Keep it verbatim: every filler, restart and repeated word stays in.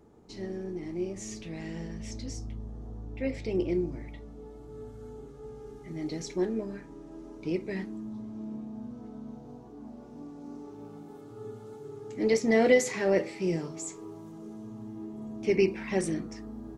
Any stress, just drifting inward. And then just one more deep breath. And just notice how it feels to be present